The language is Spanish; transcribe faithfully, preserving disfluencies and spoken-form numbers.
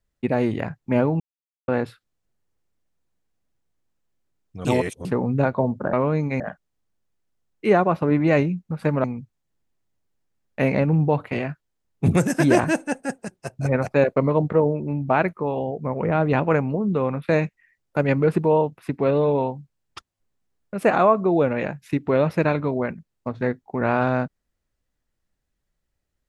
ir ahí ya. Me hago un de eso. No, Una bien. segunda compra hago en, en- y ya paso a vivir ahí, no sé, me lo- en, en, en un bosque ya. Y ya. Eh, No sé, después me compro un, un barco, me voy a viajar por el mundo, no sé. También veo si puedo, si puedo, no sé, hago algo bueno ya. Si puedo hacer algo bueno. No sé, curar